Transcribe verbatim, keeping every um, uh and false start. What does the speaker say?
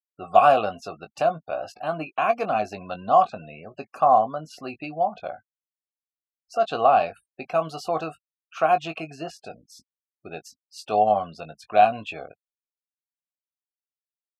the violence of the tempest, and the agonizing monotony of the calm and sleepy water. Such a life becomes a sort of tragic existence, with its storms and its grandeur.